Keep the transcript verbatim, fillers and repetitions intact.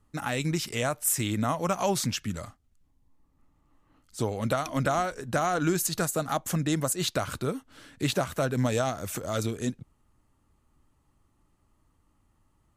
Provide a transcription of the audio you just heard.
eigentlich eher Zehner oder Außenspieler. So, und da und da da löst sich das dann ab von dem, was ich dachte. Ich dachte halt immer, ja, also in,